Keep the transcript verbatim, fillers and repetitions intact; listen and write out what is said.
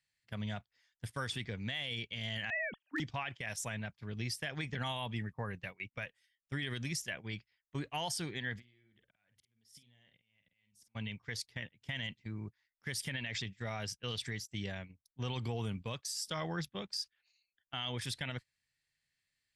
coming up the first week of May, and I have three podcasts lined up to release that week. They're not all being recorded that week, but three to release that week. But we also interviewed uh, David Messina and, and someone named Chris Ken- Kennett, who Chris Kennett actually draws, illustrates the um, Little Golden Books, Star Wars books, uh, which was kind of a